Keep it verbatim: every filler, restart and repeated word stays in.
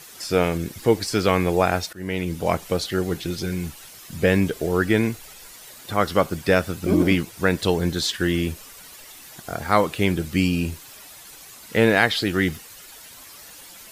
It um, focuses on the last remaining blockbuster, which is in Bend, Oregon. It talks about the death of the Ooh. movie rental industry, uh, how it came to be, and it actually re-